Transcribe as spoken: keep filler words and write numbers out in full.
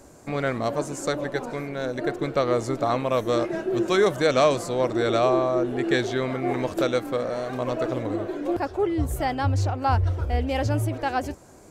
هنا المحافظة الصيف اللي كتكون اللي كتكون تغازوت عامرة بالضيوف ديالها والزوار ديالها اللي كيجيو من مختلف مناطق المغرب. ككل سنة ما شاء الله المهرجان الصيفي تغازوت